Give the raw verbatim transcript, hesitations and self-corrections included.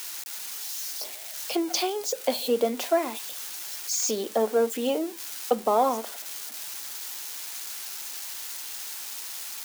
contains a hidden track. See overview above.